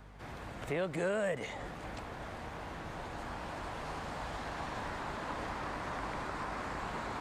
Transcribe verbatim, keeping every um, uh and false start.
Feel good.